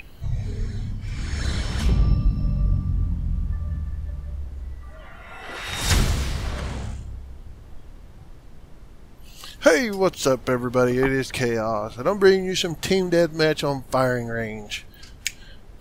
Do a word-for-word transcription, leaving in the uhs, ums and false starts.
Hey, what's up everybody? It is Chaos, and I'm bringing you some Team Deathmatch on Firing Range.